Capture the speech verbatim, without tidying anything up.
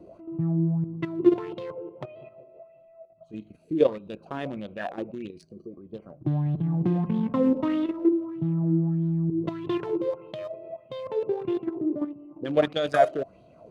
So you can feel the timing of that I D is completely different. Then what it does after